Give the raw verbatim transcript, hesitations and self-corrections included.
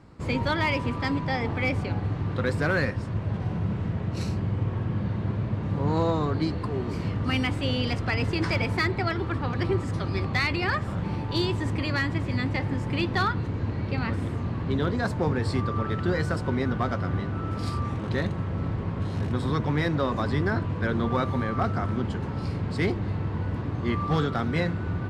seis dólares y está a mitad de precio. ¿tres dólares? Oh, rico. Bueno, si les pareció interesante o algo, por favor dejen sus comentarios. Y suscríbanse si no se han suscrito. ¿Qué más? Y no digas pobrecito, porque tú estás comiendo vaca también. ¿Ok? Nosotros comiendo gallina, pero no voy a comer vaca mucho. ¿Sí? Y pollo también.